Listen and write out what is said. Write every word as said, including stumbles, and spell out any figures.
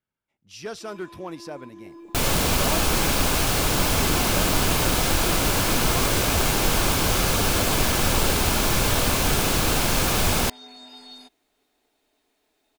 Just under twenty-seven a game.